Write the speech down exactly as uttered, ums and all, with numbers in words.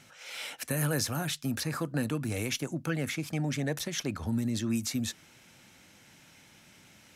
V téhle zvláštní přechodné době ještě úplně všichni muži nepřešli k hominizujícím